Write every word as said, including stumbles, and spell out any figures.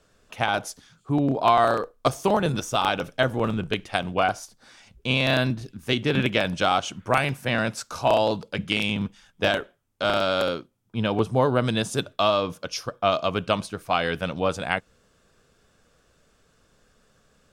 Cats, who are a thorn in the side of everyone in the Big Ten West. And they did it again, Josh. Brian Ferentz called a game that, uh, you know, was more reminiscent of a tr- uh, of a dumpster fire than it was an act.